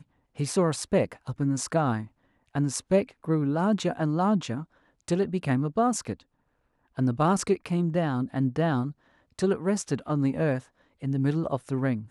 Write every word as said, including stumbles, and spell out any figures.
he saw a speck up in the sky, and the speck grew larger and larger till it became a basket. And the basket came down and down till it rested on the earth in the middle of the ring.